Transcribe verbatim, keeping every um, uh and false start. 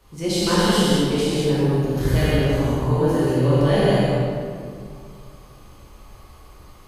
אז יש משהו שבקש לנו להתרחב לתוך המקום הזה ולראות רגע.